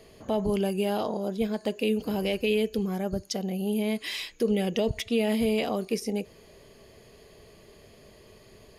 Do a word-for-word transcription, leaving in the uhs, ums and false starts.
पापा बोला गया और यहाँ तक कि यूँ कहा गया कि ये तुम्हारा बच्चा नहीं है, तुमने अडॉप्ट किया है और किसी ने